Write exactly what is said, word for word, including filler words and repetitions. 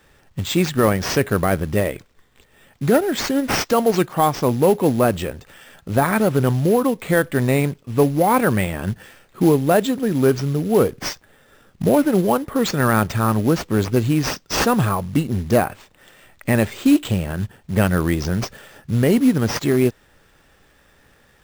and she's growing sicker by the day. Gunnar soon stumbles across a local legend, that of an immortal character named the Waterman, who allegedly lives in the woods. More than one person around town whispers that he's somehow beaten death. And if he can, Gunnar reasons, maybe the mysterious